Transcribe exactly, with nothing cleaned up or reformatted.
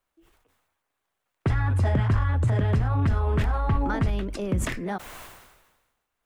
I to the I to the no, no, no. My name is No.